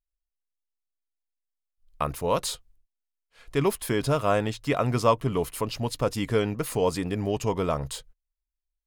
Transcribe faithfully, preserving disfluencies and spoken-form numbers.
Antwort: Der Luftfilter reinigt die angesaugte Luft von Schmutzpartikeln, bevor sie in den Motor gelangt.